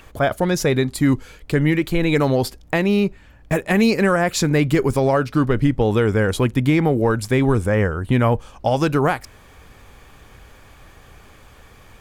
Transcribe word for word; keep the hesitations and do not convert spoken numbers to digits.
platform is Satan to communicating in almost any at any interaction they get with a large group of people. They're there. So like the Game Awards, they were there, you know, all the directs.